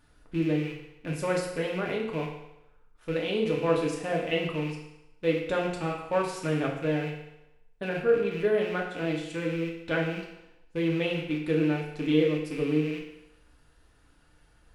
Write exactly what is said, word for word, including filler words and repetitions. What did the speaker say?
be lame, and so I sprained my ankle. For the angel horses have ankles. They don't talk horse slang up there. And it hurt me very much, I assure you, Diamond, though you mayn't be good enough to be able to believe it.